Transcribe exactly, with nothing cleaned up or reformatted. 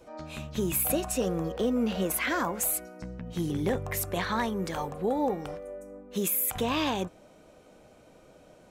He's sitting in his house. He looks behind a wall. He's scared.